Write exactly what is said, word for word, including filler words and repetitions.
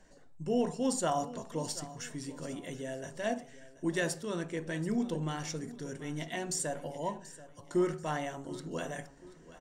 Bohr hozzáadta klasszikus fizikai egyenletet, ugye ez tulajdonképpen Newton második törvénye, M szer A, a körpályán mozgó elektron.